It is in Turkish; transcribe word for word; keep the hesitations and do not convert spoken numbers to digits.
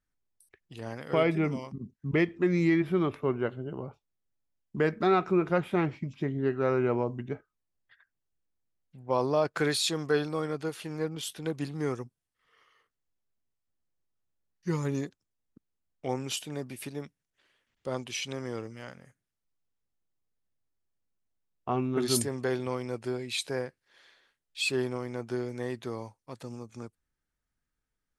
Yani öyle değil Spider, mi o? Batman'in yerisi nasıl olacak acaba? Batman hakkında kaç tane film çekecekler acaba bir de? Vallahi Christian Bale'in oynadığı filmlerin üstüne bilmiyorum. Yani onun üstüne bir film ben düşünemiyorum yani. Anladım. Christian Bale'in oynadığı işte şeyin oynadığı neydi o? Adamın adını